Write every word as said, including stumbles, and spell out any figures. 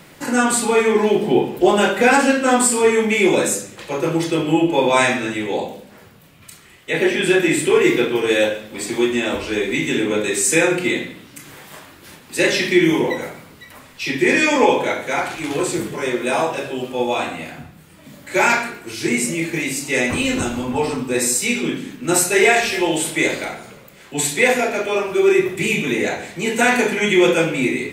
к нам свою руку, Он окажет нам свою милость, потому что мы уповаем на Него. Я хочу из этой истории, которую вы сегодня уже видели в этой сценке, взять четыре урока. Четыре урока, как Иосиф проявлял это упование. Как в жизни христианина мы можем достигнуть настоящего успеха. Успеха, о котором говорит Библия. Не так, как люди в этом мире.